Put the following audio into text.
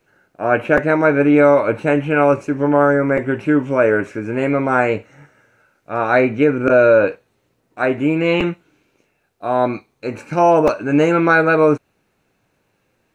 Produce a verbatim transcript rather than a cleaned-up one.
Uh, check out my video, attention all Super Mario Maker two players, because the name of my, uh, I give the I D name, um, it's called, the name of my level